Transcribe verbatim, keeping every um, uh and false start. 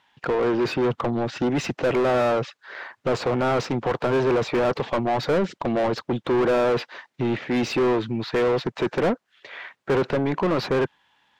Es decir, como sí visitar las, las zonas importantes de la ciudad o famosas, como esculturas, edificios, museos, etcétera, pero también conocer